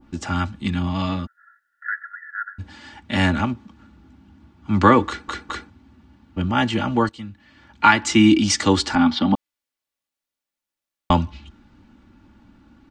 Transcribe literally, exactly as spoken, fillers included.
the time, you know, uh, and I'm I'm broke. But mind you, I'm working I T East Coast time, so I'm um